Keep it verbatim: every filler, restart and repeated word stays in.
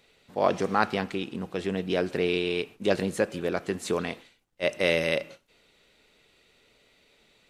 un po' aggiornati anche in occasione di altre, di altre iniziative. L'attenzione è, è